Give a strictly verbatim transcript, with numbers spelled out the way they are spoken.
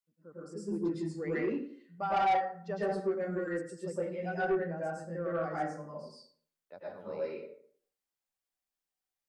purposes, which is great, but just remember it's just like any other investment, there are highs and lows. Definitely.